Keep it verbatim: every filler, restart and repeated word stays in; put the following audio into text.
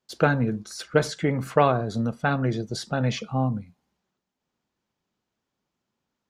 Spaniards rescuing friars and the families of the Spanish army.